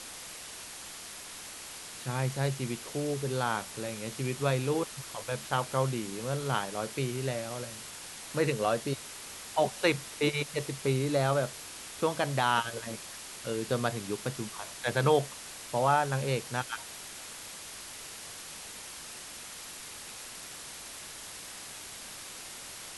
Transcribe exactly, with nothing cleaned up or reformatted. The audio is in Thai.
ใช่ใช่ชีวิตคู่เป็นหลักอะไรอย่างเงี้ยชีวิตวัยรุ่นของแบบชาวเกาหลีเมื่อหลายร้อยปีที่แล้วอะไรอย่างเงี้ยไม่ถึงร้อยปีหกสิบปีเจ็ดสิบปีที่แล้วแบบช่วงกันดารอะไรอย่างเงี้ยเออจนมาถึงยุคปัจจุบันแต่สนุกเพราะว่านางเอกน่ารัก